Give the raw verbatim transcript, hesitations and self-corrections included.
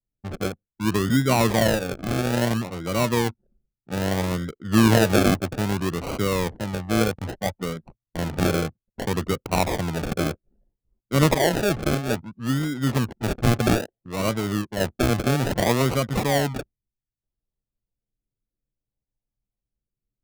But either you guys are one or the other, and you have the opportunity to share from a real perspective on how to sort of get past some of the stuff. And it's also thing that you, you can think about, right? Like, in the Star Wars episode,